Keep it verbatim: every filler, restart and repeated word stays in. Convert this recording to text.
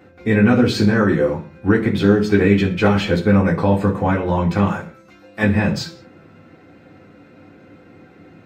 In another scenario, Rick observes that Agent Josh has been on a call for quite a long time, and hence,